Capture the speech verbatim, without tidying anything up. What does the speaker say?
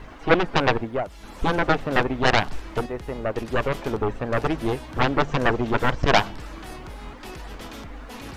Si él está enladrillado, ¿quién lo desenladrillará? El desenladrillador que lo desenladrille, buen desenladrillador será.